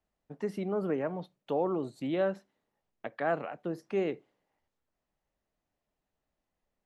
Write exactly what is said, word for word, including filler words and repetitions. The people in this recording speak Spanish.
Antes sí nos veíamos todos los días, a cada rato. Es que